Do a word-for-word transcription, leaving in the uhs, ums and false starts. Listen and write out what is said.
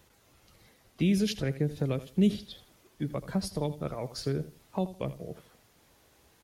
Diese Strecke verläuft nicht über Castrop-Rauxel Hbf.